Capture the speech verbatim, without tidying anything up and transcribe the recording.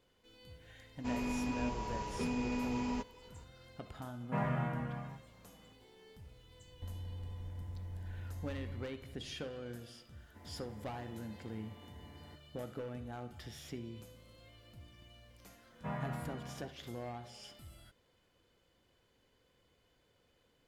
and I smell that sweet oak upon the ground. When it raked the shores so violently while going out to sea, I felt such loss.